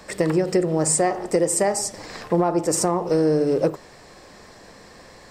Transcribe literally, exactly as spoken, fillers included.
pretendiam ter, um acesso, ter acesso a uma habitação uh,